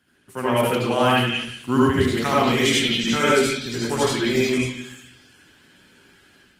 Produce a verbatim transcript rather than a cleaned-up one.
front offensive line groupings and combinations, because in the course of the game,